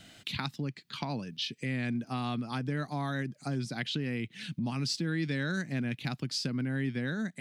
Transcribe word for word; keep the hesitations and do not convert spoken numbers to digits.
Catholic college, and um, uh, there are uh, there's actually a monastery there and a Catholic seminary there,